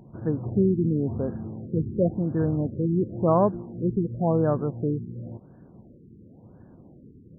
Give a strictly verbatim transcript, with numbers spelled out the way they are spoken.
to the music. He's definitely doing a great job with his choreography.